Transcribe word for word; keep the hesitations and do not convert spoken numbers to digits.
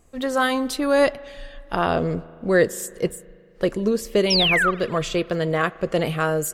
design to it, um, where it's it's like loose fitting. It has a little bit more shape in the neck, but then it has